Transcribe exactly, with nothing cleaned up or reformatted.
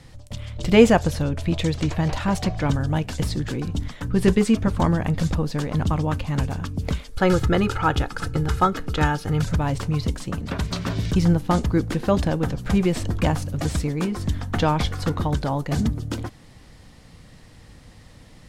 Today's episode features the fantastic drummer Mike Issoudri, who is a busy performer and composer in Ottawa, Canada, playing with many projects in the funk, jazz, and improvised music scene. He's in the funk group Gefilter with a previous guest of the series, Josh So-Called Dolgan.